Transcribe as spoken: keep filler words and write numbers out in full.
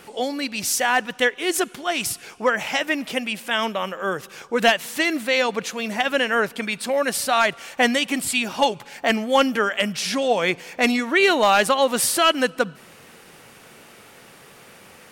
only be sad, but there is a place where heaven can be found on earth, where that thin veil between heaven and earth can be torn aside and they can see hope and wonder and joy. And you realize all of a sudden that the